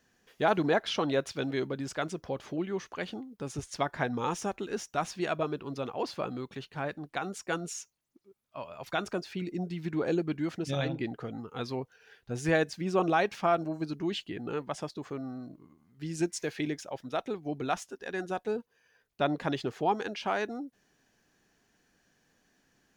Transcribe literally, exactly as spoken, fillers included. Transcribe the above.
Ja, du merkst schon jetzt, wenn wir über dieses ganze Portfolio sprechen, dass es zwar kein Maßsattel ist, dass wir aber mit unseren Auswahlmöglichkeiten ganz, ganz au auf ganz, ganz viel individuelle Bedürfnisse Ja. eingehen können. Also, das ist ja jetzt wie so 'n Leitfaden, wo wir so durchgehen, ne? Was hast du für 'n wie sitzt der Felix aufm Sattel? Wo belastet er den Sattel? Dann kann ich 'ne Form entscheiden.